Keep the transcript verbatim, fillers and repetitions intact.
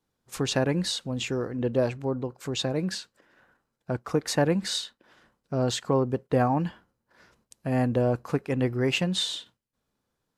for settings. Once you're in the dashboard, look for settings. Uh, click settings. Uh, scroll a bit down and uh, click integrations.